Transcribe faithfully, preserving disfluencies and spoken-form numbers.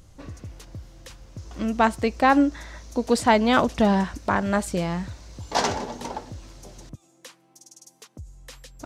Pastikan kukusannya udah panas ya.